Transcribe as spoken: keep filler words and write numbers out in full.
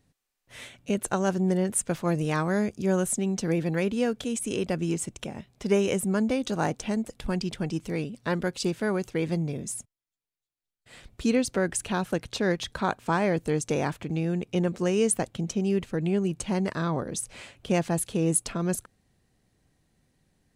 It's eleven minutes before the hour. You're listening to Raven Radio, K C A W Sitka. Today is Monday, July tenth, twenty twenty-three. I'm Brooke Schaefer with Raven News. Petersburg's Catholic Church caught fire Thursday afternoon in a blaze that continued for nearly ten hours. K F S K's Thomas